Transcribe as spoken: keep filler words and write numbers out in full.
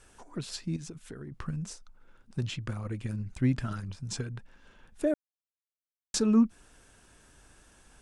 Of course, he's a fairy prince. Then she bowed again three times and said, Fairy salute.